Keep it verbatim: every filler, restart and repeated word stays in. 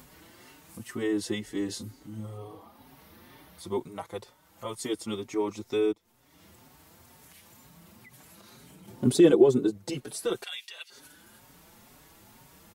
Which way is he facing? Oh, it's about knackered. I would say it's another George the Third. I'm saying it wasn't as deep, it's still a canny depth.